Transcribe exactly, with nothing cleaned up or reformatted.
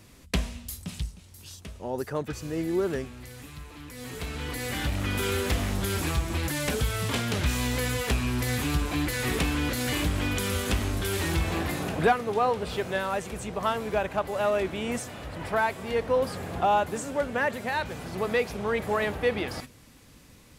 Just all the comforts of Navy living. We're down in the well of the ship now. As you can see behind me, we've got a couple L A Vs, some tracked vehicles. Uh, this is where the magic happens. This is what makes the Marine Corps amphibious.